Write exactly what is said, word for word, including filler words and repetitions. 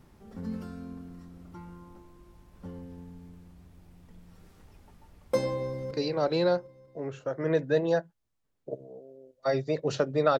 جايين علينا ومش فاهمين الدنيا وعايزين وشادين علينا